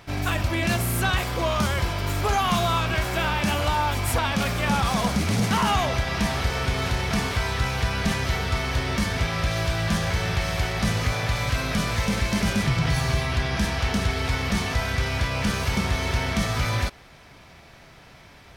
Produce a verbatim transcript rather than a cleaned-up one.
I'd be in a psych ward, but all honor died a long time ago. Oh!